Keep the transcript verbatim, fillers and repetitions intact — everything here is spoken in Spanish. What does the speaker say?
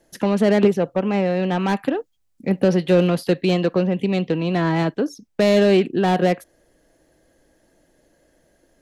cómo se realizó por medio de una macro, entonces yo no estoy pidiendo consentimiento ni nada de datos, pero y la reacción